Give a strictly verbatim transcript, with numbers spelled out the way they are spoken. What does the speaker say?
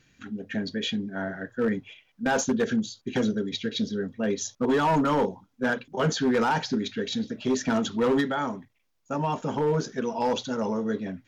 from the transmission uh, occurring. And that's the difference because of the restrictions that are in place. But we all know that once we relax the restrictions, the case counts will rebound. Thumb off the hose, it'll all start all over again.